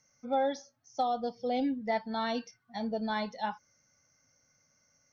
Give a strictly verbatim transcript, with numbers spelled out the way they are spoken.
Rivers saw the film that night and the night after.